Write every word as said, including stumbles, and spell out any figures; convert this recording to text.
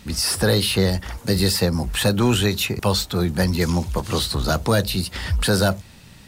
być w stresie, będzie sobie mógł przedłużyć postój, będzie mógł po prostu zapłacić przez